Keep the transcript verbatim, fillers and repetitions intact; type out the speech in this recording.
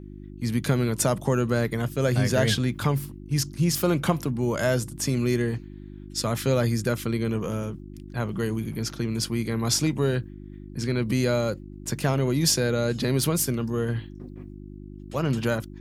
He's becoming a top quarterback, and I feel like he's actually comf- he's he's feeling comfortable as the team leader. So I feel like he's definitely gonna uh, have a great week against Cleveland this week. And my sleeper is gonna be uh, to counter what you said, uh, Jameis Winston, number one in the draft.